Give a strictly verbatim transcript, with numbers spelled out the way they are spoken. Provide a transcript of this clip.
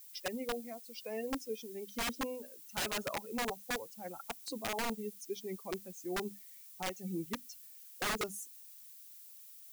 Verständigung herzustellen zwischen den Kirchen, teilweise auch immer noch Vorurteile abzubauen, die es zwischen den Konfessionen weiterhin gibt. Und das